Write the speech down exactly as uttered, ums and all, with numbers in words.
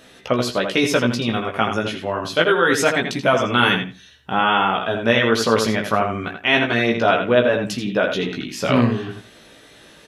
post by K seventeen on the Kanzenshuu forums, February second, two thousand nine. Uh, and they were sourcing it from anime dot webnt dot j p. So mm.